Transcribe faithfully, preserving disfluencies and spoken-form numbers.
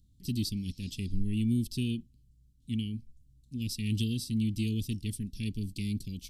to do something like that, Chapin, where you move to, you know, Los Angeles and you deal with a different type of gang culture.